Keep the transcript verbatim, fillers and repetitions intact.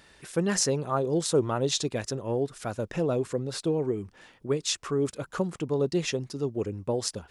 Finessing, I also managed to get an old feather pillow from the storeroom, which proved a comfortable addition to the wooden bolster.